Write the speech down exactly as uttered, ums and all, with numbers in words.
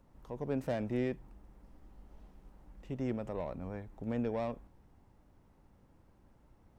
เขาก็เป็นแฟนที่ที่ดีมาตลอดนะเว้ยกูไม่นึกว่า